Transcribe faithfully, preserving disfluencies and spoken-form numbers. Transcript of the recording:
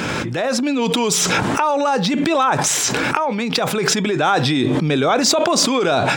dez minutos, aula de Pilates. Aumente a flexibilidade, melhore sua postura